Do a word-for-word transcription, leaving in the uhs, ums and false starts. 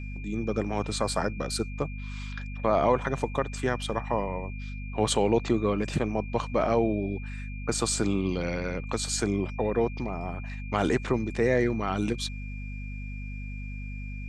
بدل ما هو تسع ساعات بقى ستة. فأول حاجة فكرت فيها بصراحة هو صولاتي وجولاتي في المطبخ بقى، وقصص ال قصص الحوارات مع مع الإبرون بتاعي ومع اللبس